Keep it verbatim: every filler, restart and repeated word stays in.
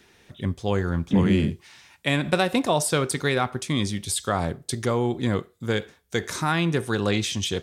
employer-employee. Mm-hmm. And, but I think also it's a great opportunity, as you described, to go, you know, the, the kind of relationship